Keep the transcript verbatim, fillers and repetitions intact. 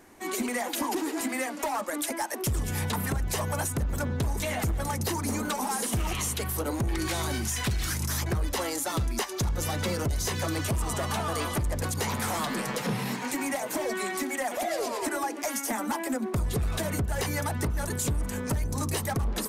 Give me that fruit, give me that Barbara, check out the juice. I feel like Chuck when I step in the booth. Yeah. Trippin' like Judy, you know how to do. Stick for the Mulianis. Now we playing zombies. Choppers like Beto, that shit come in cases. Start cover they face, that bitch Mac Harmon. Give me that Rogan, give me that Woo. Hit her like H-Town, knocking them boots. thirty thirty and my dick know the truth. Frank Lucas got my bitch